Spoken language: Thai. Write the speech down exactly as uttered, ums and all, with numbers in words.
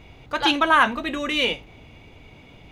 ก็จริงปะล่ะมึงก็ไปดูดิ